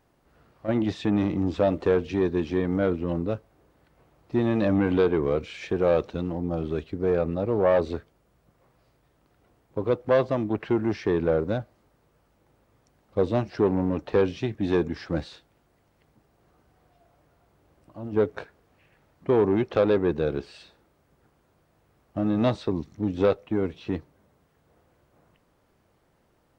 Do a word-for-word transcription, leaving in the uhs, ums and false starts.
hangisini insan tercih edeceği mevzuunda dinin emirleri var, şeriatın o mevzudaki beyanları, vaazı. Fakat bazen bu türlü şeylerde kazanç yolunu tercih bize düşmez. Ancak doğruyu talep ederiz. Hani nasıl bu zat diyor ki,